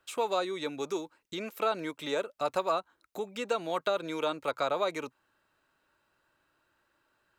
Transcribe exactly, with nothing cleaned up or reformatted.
ಪಾರ್ಶ್ವವಾಯು ಎಂಬುದು ಇನ್ಫ್ರಾನ್ಯೂಕ್ಲಿಯರ್ ಅಥವಾ ಕುಗ್ಗಿದ ಮೋಟಾರ್ ನ್ಯೂರಾನ್ ಪ್ರಕಾರವಾಗಿರುತ್ತದೆ.